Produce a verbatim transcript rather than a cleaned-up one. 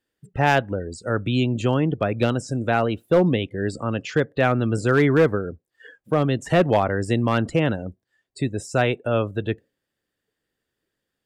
Paddlers are being joined by Gunnison Valley filmmakers on a trip down the Missouri River from its headwaters in Montana to the site of the De-